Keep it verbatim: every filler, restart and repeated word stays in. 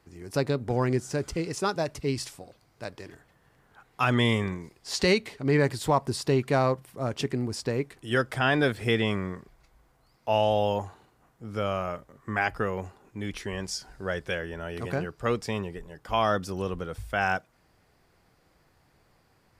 with you. It's like a boring. It's a ta- it's not that tasteful, that dinner. I mean, steak. Maybe I could swap the steak out, uh, chicken with steak. You're kind of hitting all the macronutrients right there. You know, you're getting okay. your protein, you're getting your carbs, a little bit of fat.